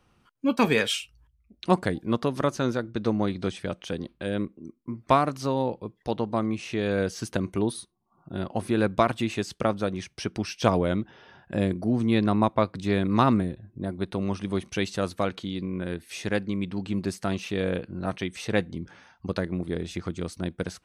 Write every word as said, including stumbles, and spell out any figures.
no to wiesz. Okej, okay, no to wracając jakby do moich doświadczeń. Bardzo podoba mi się System Plus. O wiele bardziej się sprawdza niż przypuszczałem. Głównie na mapach, gdzie mamy jakby tą możliwość przejścia z walki w średnim i długim dystansie, raczej w średnim, bo tak jak mówię, jeśli chodzi o snajperską